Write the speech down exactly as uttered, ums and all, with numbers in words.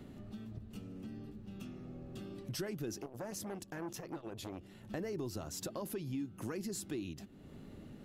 Draper's Investment and Technology enables us to offer you greater speed,